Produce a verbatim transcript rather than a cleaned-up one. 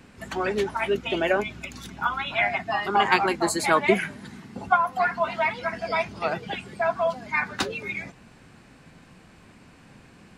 Oh, this is like tomato. I'm gonna act like this is healthy. What?